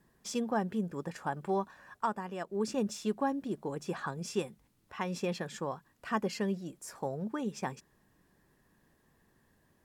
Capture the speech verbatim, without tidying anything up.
新冠病毒的传播，澳大利亚无限期关闭国际航线。潘先生说，他的生意从未像